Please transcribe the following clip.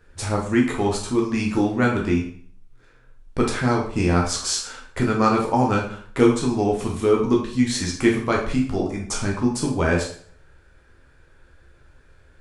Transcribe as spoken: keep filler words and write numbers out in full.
to have recourse to a legal remedy. But how, he asks, can a man of honour go to law for verbal abuses given by people entitled to wed?